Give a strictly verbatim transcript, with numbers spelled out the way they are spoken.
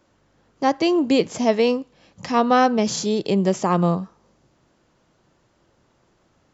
nothing beats having Kamameshi in the summer